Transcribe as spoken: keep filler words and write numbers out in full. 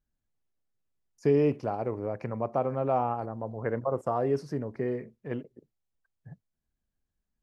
Sí, claro, ¿verdad? Que no mataron a la, a la mujer embarazada y eso, sino que él,